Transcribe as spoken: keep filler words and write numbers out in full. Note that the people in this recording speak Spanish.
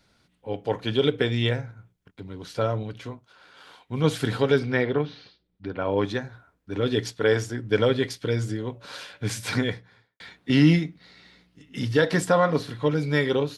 o porque yo le pedía, porque me gustaba mucho, unos frijoles negros de la olla, de la olla express, de, de la olla express, digo, este, y, y ya que estaban los frijoles negros,